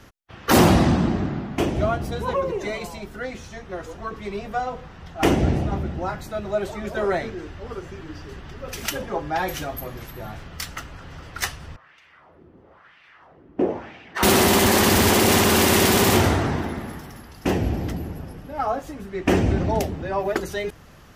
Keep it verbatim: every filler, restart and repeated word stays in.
John Sizzlick with the J C three shooting our Scorpion Evo. Uh, nice enough with Blackstone to let us use their range. I want to see this shit. Let's do a mag jump on this guy. Now that seems to be a pretty good hole. They all went the same.